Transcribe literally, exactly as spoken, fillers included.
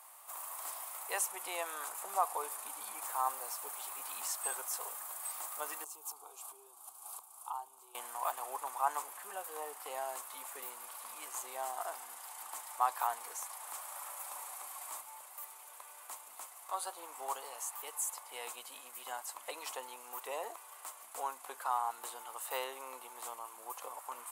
Erst mit dem Hummer Golf G T I kam das wirkliche G T I-Spirit zurück. Man sieht es hier zum Beispiel an, den, an der roten Umrandung im Kühlergrill, der die für den G T I sehr ähm, markant ist. Außerdem wurde erst jetzt der G T I wieder zum eigenständigen Modell und bekam besondere Felgen, den besonderen Motor und